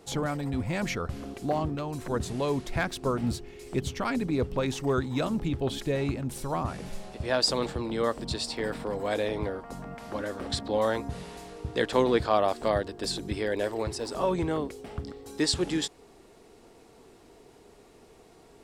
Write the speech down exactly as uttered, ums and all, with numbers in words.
Surrounding New Hampshire, long known for its low tax burdens, it's trying to be a place where young people stay and thrive. If you have someone from New York that's just here for a wedding or whatever, exploring, they're totally caught off guard that this would be here, and everyone says, oh, you know, this would do